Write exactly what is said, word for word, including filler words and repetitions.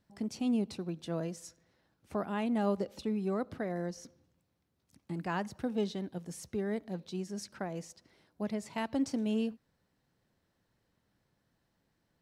Continue to rejoice, for I know that through your prayers and God's provision of the Spirit of Jesus Christ, what has happened to me